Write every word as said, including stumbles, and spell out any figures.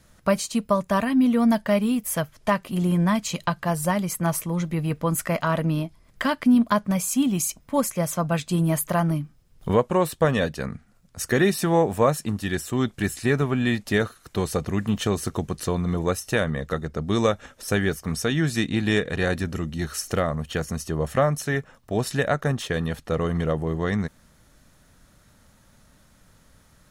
Почти полтора миллиона корейцев так или иначе оказались на службе в японской армии. Как к ним относились после освобождения страны? Вопрос понятен. Скорее всего, вас интересует, преследовали ли тех, кто сотрудничал с оккупационными властями, как это было в Советском Союзе или ряде других стран, в частности во Франции, после окончания Второй мировой войны.